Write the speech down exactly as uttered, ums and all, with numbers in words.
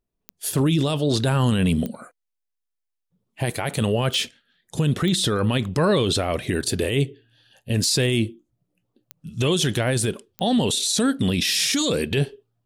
three levels down anymore. Heck, I can watch Quinn Priester or Mike Burrows out here today and say those are guys that almost certainly should